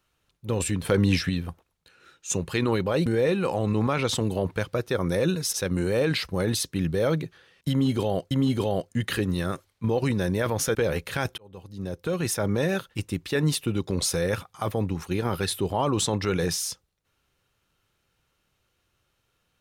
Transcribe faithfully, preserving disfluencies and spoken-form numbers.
dans une famille juive. Son prénom hébraïque Shmuel en hommage à son grand-père paternel, Samuel Shmuel Spielberg, immigrant, immigrant ukrainien, mort une année avant sa père est créateur d'ordinateurs et sa mère était pianiste de concert avant d'ouvrir un restaurant à Los Angeles.